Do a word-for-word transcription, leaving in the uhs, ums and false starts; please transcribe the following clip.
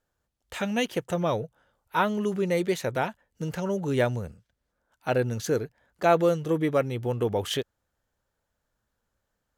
थांनाय खेबथामआव आं लुबैनाय बेसादआ नोंथांनाव गैयामोन, आरो नोंसोर गाबोन रबिबारनि बन्दबावसो!